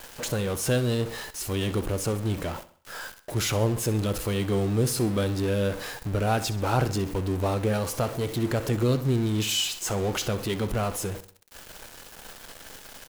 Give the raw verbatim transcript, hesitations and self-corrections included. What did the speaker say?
oceny swojego pracownika. Kuszącym dla Twojego umysłu będzie brać bardziej pod uwagę ostatnie kilka tygodni niż całokształt jego pracy.